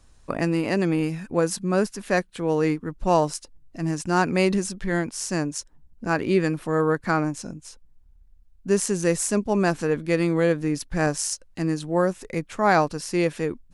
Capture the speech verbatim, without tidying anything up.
and the enemy was most effectually repulsed and has not made his appearance since, not even for a reconnaissance. This is a simple method of getting rid of these pests and is worth a trial to see if it